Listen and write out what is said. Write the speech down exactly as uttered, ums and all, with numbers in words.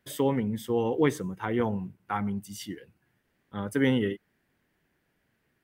说明说为什么他用达明机器人。呃，这边也